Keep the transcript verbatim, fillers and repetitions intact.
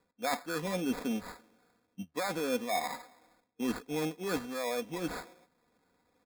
Doctor Henderson's brother-in-law is in Israel, and his